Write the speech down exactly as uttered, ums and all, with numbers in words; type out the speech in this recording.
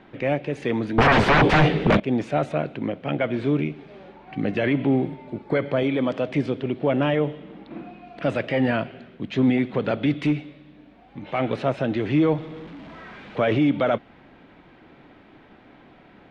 peke yake, sehemu zingine, lakini sasa tumepanga vizuri, tumejaribu kukwepa ile matatizo tulikuwa nayo. Sasa Kenya uchumi iko dhabiti, mpango sasa ndio hiyo. Kwa hii barabara